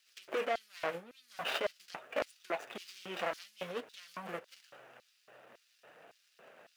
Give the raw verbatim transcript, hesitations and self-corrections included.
Il est également un éminent chef d'orchestre lorsqu'il dirige en Amérique et en Angleterre.